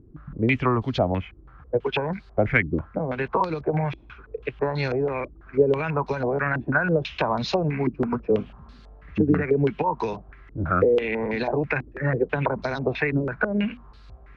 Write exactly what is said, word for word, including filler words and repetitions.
Ministro, lo escuchamos. ¿Me escucha bien? Perfecto. No, de todo lo que hemos este año ido dialogando con el gobierno nacional, no se avanzó mucho, mucho. Yo diría que muy poco. Uh-huh. Eh, las rutas que están reparándose y no lo están.